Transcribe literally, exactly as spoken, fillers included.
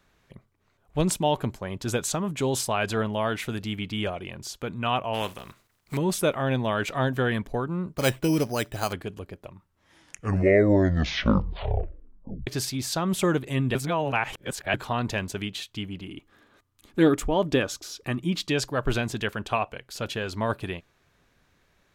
One small complaint is that some of Joel's slides are enlarged for the D V D audience, but not all of them. Most that aren't enlarged aren't very important, but I still would have liked to have a good look at them. And while we're in the search, I'd like to see some sort of in-depth contents of each D V D. There are twelve discs, and each disc represents a different topic, such as marketing,